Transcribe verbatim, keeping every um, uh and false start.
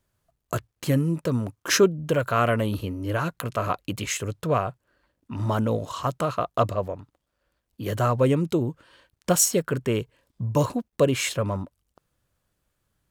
अत्यन्तं क्षुद्रकारणैः निराकृतः इति श्रुत्वा मनो हतः अभवम्, यदा वयं तु तस्य कृते बहु परिश्रमम्